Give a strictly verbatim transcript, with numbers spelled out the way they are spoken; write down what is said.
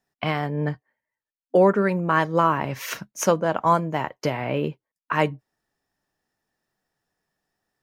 and ordering my life so that on that day, I